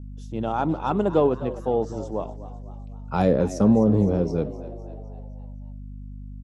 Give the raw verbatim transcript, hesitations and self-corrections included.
You know, I'm I'm going to go with Nick Foles as well. I, as someone who has a